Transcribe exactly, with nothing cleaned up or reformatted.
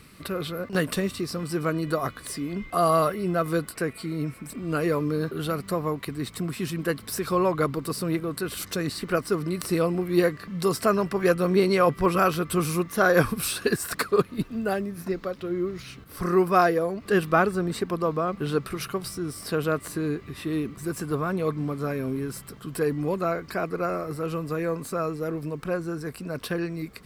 To, że najczęściej są wzywani do akcji, a i nawet taki znajomy żartował kiedyś, ty musisz im dać psychologa, bo to są jego też w części pracownicy i on mówi, jak dostaną powiadomienie o pożarze, to rzucają wszystko i na nic nie patrzą, już fruwają. Też bardzo mi się podoba, że pruszkowscy strażacy się zdecydowanie odmładzają. Jest tutaj młoda kadra zarządzająca, zarówno prezes, jak i naczelnik